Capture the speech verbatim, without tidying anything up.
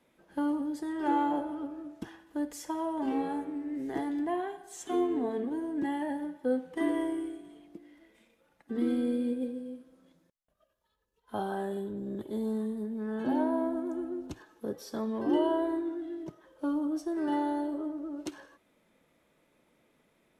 Who's in love with someone, and that someone will never be me. I'm in love with someone who's in love.